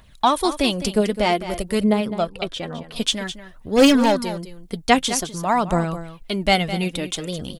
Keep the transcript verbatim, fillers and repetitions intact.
Awful thing to go to bed with a good-night look at General Kitchener, William Muldoon, the Duchess of Marlborough, and Benvenuto Cellini.